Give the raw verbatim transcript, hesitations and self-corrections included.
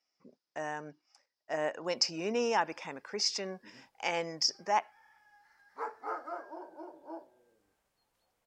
um, uh, went to uni. I became a Christian, and that